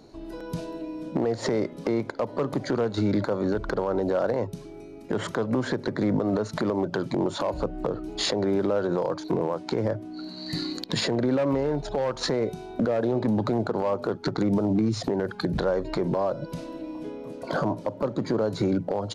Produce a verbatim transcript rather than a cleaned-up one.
में से एक अपर कचूरा झील का विजिट करवाने जा रहे हैं जो स्कर्दू से तकरीबन दस किलोमीटर की मुसाफत पर शंग्रीला रिजॉर्ट्स में वाक़ है। तो शंग्रीला मेन स्पॉट से गाड़ियों की बुकिंग करवाकर तकरीबन बीस मिनट की ड्राइव के बाद हम अपर कचूरा झील पहुंच